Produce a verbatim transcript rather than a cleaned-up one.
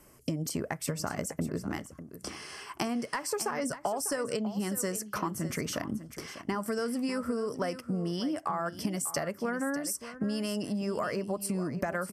into exercise and movement. And exercise also enhances concentration. Now, for those of you who, like me, are kinesthetic learners, meaning you are able to better